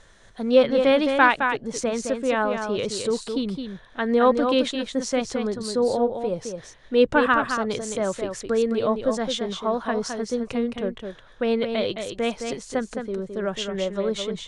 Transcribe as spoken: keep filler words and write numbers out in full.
And yet the very fact that the sense of reality is so keen, and the obligation of the settlement so obvious, may perhaps in itself explain the opposition Hull House has encountered when it expressed its sympathy with the Russian Revolution.